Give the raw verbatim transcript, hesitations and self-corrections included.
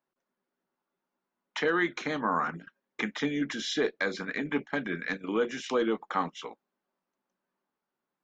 Terry Cameron continued to sit as an independent in the Legislative Council.